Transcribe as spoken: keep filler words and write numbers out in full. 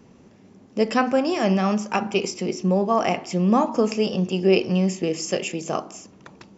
the company announced updates to its mobile app to more closely integrate news with search results